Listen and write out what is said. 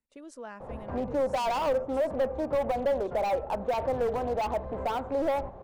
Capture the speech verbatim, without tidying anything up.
नीचे उतारा और उसमें एक बच्ची को बंदर लेकर आए। अब जाकर लोगों ने राहत की सांस ली है।